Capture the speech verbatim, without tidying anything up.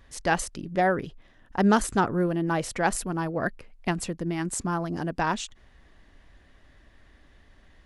"It's dusty, very. I must not ruin a nice dress when I work," answered the man, smiling unabashed.